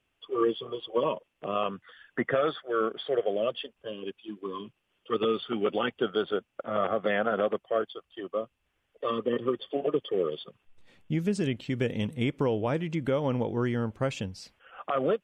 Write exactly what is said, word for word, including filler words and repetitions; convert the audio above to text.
tourism as well. Um, because we're sort of a launching pad, if you will, for those who would like to visit uh, Havana and other parts of Cuba, uh, that hurts Florida tourism. You visited Cuba in April. Why did you go, and what were your impressions? I went